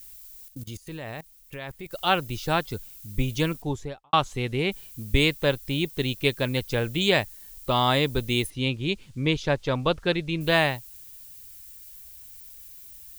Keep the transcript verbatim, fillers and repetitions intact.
जिसलै ट्रैफिक हर दिशा च बिजन कुसै हादसे दे बेतरतीब तरीके कन्नै चलदी ऐ तां एह् बदेसियें गी म्हेशा चंभत करी दिंदा ऐ।